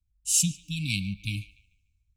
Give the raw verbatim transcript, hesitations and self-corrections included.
supponenti